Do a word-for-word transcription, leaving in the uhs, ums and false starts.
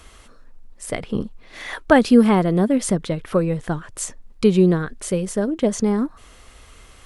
said he. "But you had another subject for your thoughts. Did you not say so just now?"